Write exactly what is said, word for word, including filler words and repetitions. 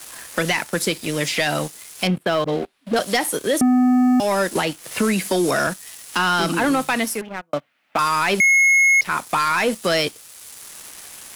for that particular show. And so that's this are like three, four. Um, mm-hmm. I don't know if I necessarily have a five, top five, but